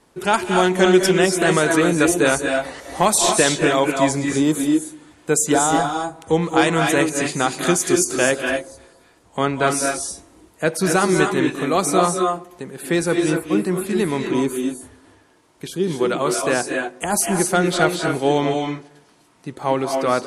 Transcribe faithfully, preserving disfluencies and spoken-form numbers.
betrachten wollen, können wir zunächst einmal sehen, dass der Poststempel auf diesem Brief das Jahr um einundsechzig nach Christus trägt und dass er zusammen mit dem Kolosser, dem Epheserbrief und dem Philemonbrief geschrieben wurde aus der ersten Gefangenschaft in Rom, die Paulus dort